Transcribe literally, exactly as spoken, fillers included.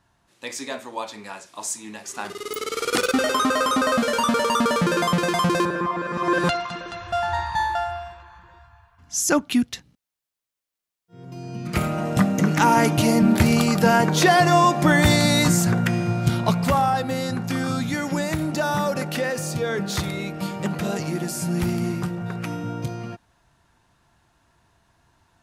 Thanks again for watching, guys. I'll see you next time. So cute. And I can be the gentle breeze. I'll climb in through your window to kiss your cheek and put you to sleep.